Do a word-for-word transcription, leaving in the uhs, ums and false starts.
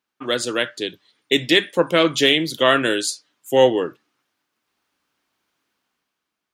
resurrected, it did propel James Garner's forward.